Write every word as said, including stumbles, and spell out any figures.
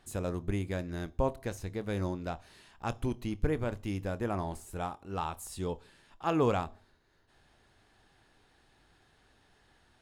Questa è la rubrica in podcast che va in onda a tutti i pre-partita della nostra Lazio. Allora,